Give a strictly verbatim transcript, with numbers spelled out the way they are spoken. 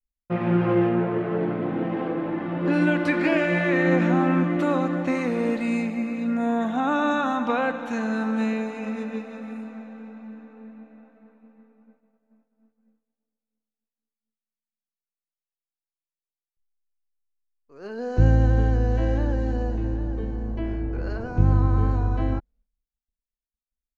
लुट गए हम तो तेरी मोहब्बत में।